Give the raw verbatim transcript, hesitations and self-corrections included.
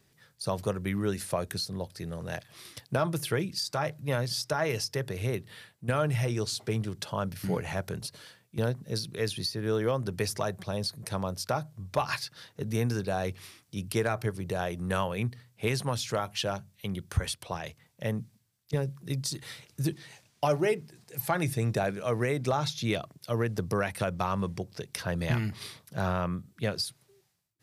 So I've got to be really focused and locked in on that. Number three, stay, you know, stay a step ahead, knowing how you'll spend your time before mm. it happens. You know, as as we said earlier on, the best laid plans can come unstuck. But at the end of the day, you get up every day knowing, here's my structure, and you press play. And, you know, it's the, I read, funny thing, David, I read last year, I read the Barack Obama book that came out. Mm. Um, you know, it's